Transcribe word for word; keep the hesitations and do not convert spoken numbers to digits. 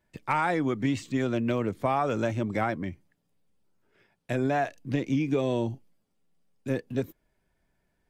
I would be still and know the Father, let him guide me. And let the ego, the, the